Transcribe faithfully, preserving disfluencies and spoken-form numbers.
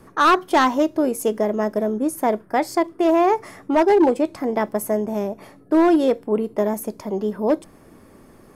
आप चाहे तो इसे गर्मा गर्म भी सर्व कर सकते हैं, मगर मुझे ठंडा पसंद है तो ये पूरी तरह से ठंडी हो